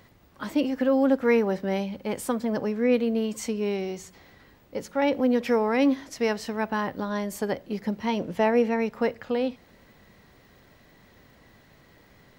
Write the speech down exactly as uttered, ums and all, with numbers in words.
I think you could all agree with me. It's something that we really need to use. It's great when you're drawing to be able to rub out lines so that you can paint very, very quickly.